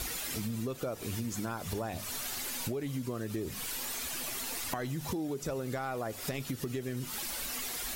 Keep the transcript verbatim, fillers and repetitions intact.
and you look up and he's not black, what are you going to do? Are you cool with telling God, like, thank you for giving